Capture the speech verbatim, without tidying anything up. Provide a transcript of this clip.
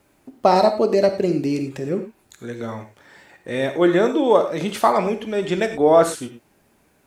para poder aprender, entendeu? Legal. É, olhando, a gente fala muito, né, de negócio,